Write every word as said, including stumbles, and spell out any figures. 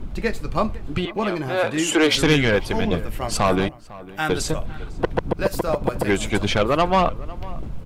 süreçlerin yönetimini sağlıyor. Gözüküyor dışarıdan ama